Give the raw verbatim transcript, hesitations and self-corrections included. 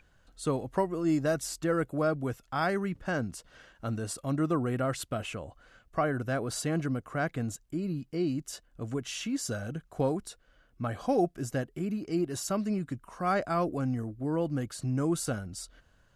So appropriately, that's Derek Webb with I Repent on this Under the Radar special. Prior to that was Sandra McCracken's eighty-eight, of which she said, quote, "My hope is that eighty-eight is something you could cry out when your world makes no sense.